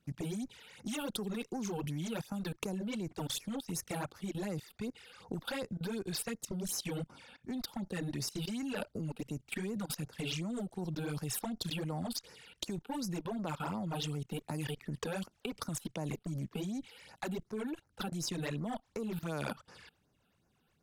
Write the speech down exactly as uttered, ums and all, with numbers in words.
du pays, y est retourné aujourd'hui afin de calmer les tensions, c'est ce qu'a appris l'A F P auprès de cette mission. Une trentaine de civils ont été tués dans cette région au cours de récentes violences qui opposent des Bambara, en majorité agriculteurs et principale ethnie du pays, à des Peuls traditionnellement éleveurs.